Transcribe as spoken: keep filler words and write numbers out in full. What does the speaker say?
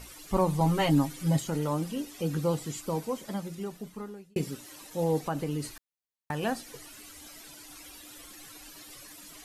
προδομένο Μεσολόγγι, εκδόσεις Τόπος, ένα βιβλίο που προλογίζει ο Παντελής Κάλλας.